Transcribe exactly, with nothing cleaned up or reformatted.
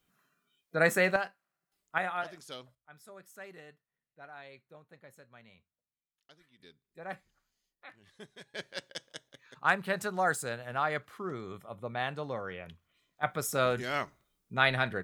Did I say that? I, I I think so. I'm so excited that I don't think I said my name. I think you did. Did I? I'm Kenton Larson, and I approve of The Mandalorian, episode yeah. nine hundred.